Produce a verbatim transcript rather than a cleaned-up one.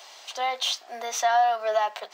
Stretch this out over that